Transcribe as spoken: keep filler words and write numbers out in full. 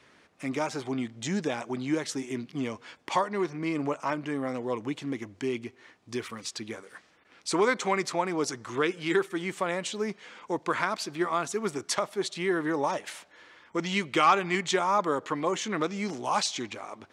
And God says, when you do that, when you actually, you know, partner with me in what I'm doing around the world, we can make a big difference together. So whether twenty twenty was a great year for you financially, or perhaps if you're honest, it was the toughest year of your life. Whether you got a new job or a promotion, or whether you lost your job,